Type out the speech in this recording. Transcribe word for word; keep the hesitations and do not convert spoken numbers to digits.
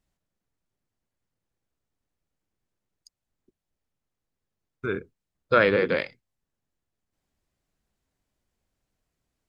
是，对对对，